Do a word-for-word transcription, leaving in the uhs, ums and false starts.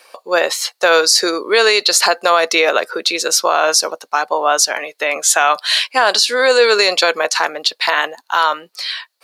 with those who really just had no idea like who Jesus was or what the Bible was or anything. So yeah, I just really, really enjoyed my time in Japan. Um,